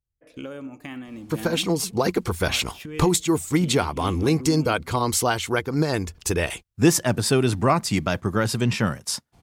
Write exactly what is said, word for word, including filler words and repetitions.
Professionals like a professional. Post your free job on linkedin dot com slash recommend today. This episode is brought to you by Progressive Insurance.